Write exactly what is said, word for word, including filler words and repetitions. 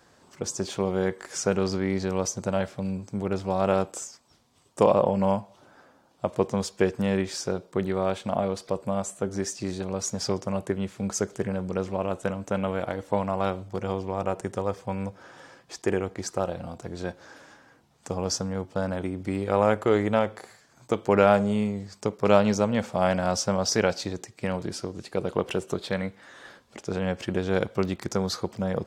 prostě člověk se dozví, že vlastně ten iPhone bude zvládat to a ono a potom zpětně, když se podíváš na i O S patnáct, tak zjistíš, že vlastně jsou to nativní funkce, které nebude zvládat jenom ten nový iPhone, ale bude ho zvládat i telefon čtyři roky starý, no, takže tohle se mně úplně nelíbí, ale jako jinak to podání, to podání za mě fajn, já jsem asi radši, že ty keynoty jsou teďka takhle předtočený, protože mně přijde, že Apple díky tomu schopný